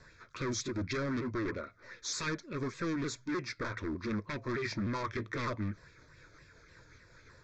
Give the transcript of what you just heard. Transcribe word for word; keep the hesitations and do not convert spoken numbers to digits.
close to the German border, site of a famous bridge battle during Operation Market Garden.